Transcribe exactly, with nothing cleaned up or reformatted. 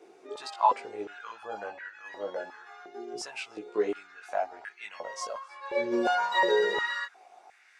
just alternated over and under, over and under, essentially braiding the fabric in on itself.